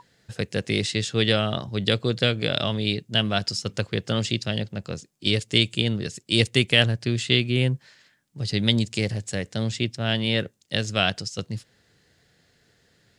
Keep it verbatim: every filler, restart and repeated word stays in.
fektetés, és hogy, a, hogy gyakorlatilag ami nem változtattak, hogy a tanúsítványoknak az értékén, vagy az értékelhetőségén, vagy hogy mennyit kérhetsz egy tanúsítványért, ez változtatni.